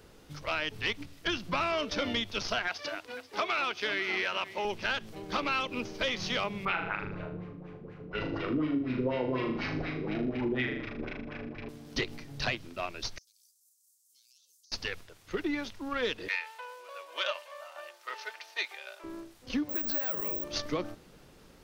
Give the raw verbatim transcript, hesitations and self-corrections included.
cried Dick, is bound to meet disaster. Come out, you yellow polecat. Come out and face your man. Dick tightened on his stepped the prettiest redhead with a well-nigh perfect figure. Cupid's arrow struck